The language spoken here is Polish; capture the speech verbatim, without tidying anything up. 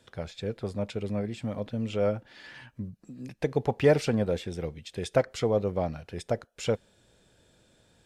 podcaście, to znaczy rozmawialiśmy o tym, że tego po pierwsze nie da się zrobić. To jest tak przeładowane, to jest tak prze...